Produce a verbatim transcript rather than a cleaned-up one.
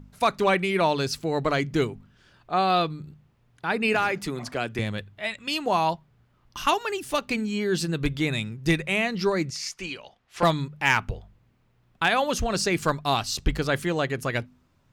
fuck do I need all this for? But I do. Um, I need iTunes, goddammit. And meanwhile, how many fucking years in the beginning did Android steal from Apple? I almost want to say from us because I feel like it's like a